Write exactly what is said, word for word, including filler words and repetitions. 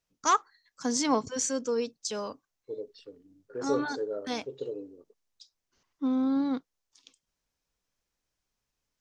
관심 없을 수도 있죠. 그렇죠. 그래서 음, 제가 네. 못 들어본 것 같아요. 음,